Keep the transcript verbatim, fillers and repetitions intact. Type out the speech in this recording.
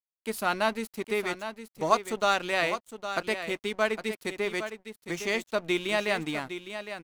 ਕਿਸਾਨਾਂ ਦੀ ਸਥਿਤੀ ਵਿੱਚ ਬਹੁਤ ਸੁਧਾਰ ਲਿਆਏ ਅਤੇ ਖੇਤੀਬਾੜੀ ਦੀ ਸਥਿਤੀ ਵਿੱਚ ਵਿਸ਼ੇਸ਼ ਤਬਦੀਲੀਆਂ ਲਿਆਂਦੀਆਂ।